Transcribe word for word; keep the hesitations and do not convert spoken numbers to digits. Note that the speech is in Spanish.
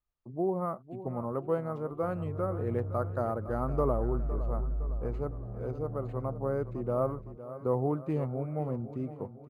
burbuja y como no le pueden hacer daño y tal, él está cargando la ulti. O sea, ese, esa persona puede tirar dos ultis en un momentico.